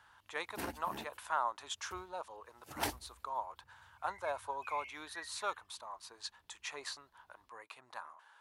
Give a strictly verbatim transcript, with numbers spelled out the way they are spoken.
Jacob had not yet found his true level in the presence of God, and therefore God uses circumstances to chasten and break him down.